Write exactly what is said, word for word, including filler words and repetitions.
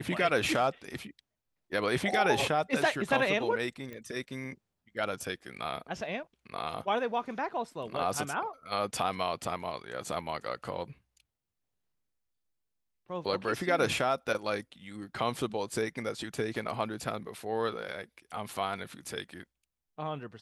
If you got a shot, if you yeah, but if you got a shot that, that you're comfortable making and taking, you gotta take it. Nah, that's an amp. Nah. Why are they walking back all slow? Nah, timeout. Uh, timeout. Timeout. Yeah, timeout got called. Bro, like, bro, if you got a shot that like you're comfortable taking, that you've taken a hundred times before, like I'm fine if you take it. A hundred percent.